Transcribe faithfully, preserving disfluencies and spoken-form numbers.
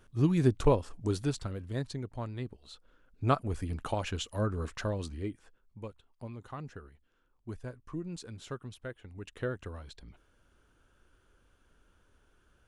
Louis the Twelfth was this time advancing upon Naples, not with the incautious ardor of Charles the Eighth, but, on the contrary, with that prudence and circumspection which characterized him.